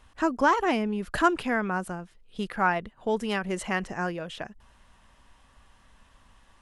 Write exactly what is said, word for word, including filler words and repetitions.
"How glad I am you've come, Karamazov," he cried, holding out his hand to Alyosha.